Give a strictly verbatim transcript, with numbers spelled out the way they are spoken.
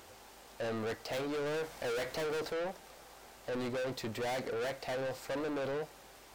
um, rectangular, a rectangle tool, and you're going to drag a rectangle from the middle